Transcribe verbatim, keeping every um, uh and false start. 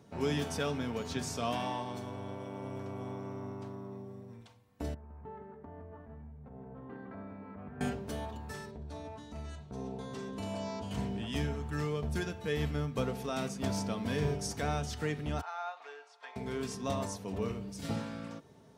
Will you tell me what you saw? You grew up through the pavement, butterflies in your stomach, sky scraping your eyelids, fingers lost for words.